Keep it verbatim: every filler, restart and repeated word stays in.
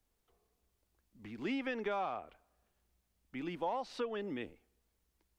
Believe in God. Believe also in me.